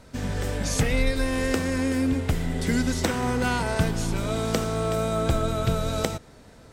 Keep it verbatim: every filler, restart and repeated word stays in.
Sailing to the starlight sun.